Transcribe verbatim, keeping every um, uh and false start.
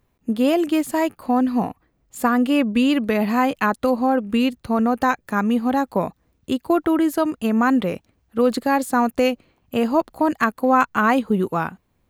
ᱜᱮᱞ ᱜᱮᱥᱟᱭ ᱠᱷᱚᱱ ᱦᱚᱸ ᱥᱟᱸᱜᱮ ᱵᱤᱨ ᱵᱮᱲᱦᱟᱭ ᱟᱛᱳᱦᱚᱲ ᱵᱤᱨ ᱛᱷᱚᱱᱚᱛ ᱟᱜ ᱠᱟᱹᱢᱤᱦᱚᱨᱟ ᱠᱚ, ᱤᱠᱳᱼᱴᱩᱨᱤᱡᱚᱢ ᱮᱢᱟᱱ ᱨᱮ ᱨᱳᱡᱜᱟᱨ ᱥᱟᱣᱛᱮ ᱮᱦᱚᱵ ᱠᱷᱚᱱ ᱟᱠᱚᱣᱟᱜ ᱟᱭ ᱦᱩᱭᱩᱜᱼᱟ ᱾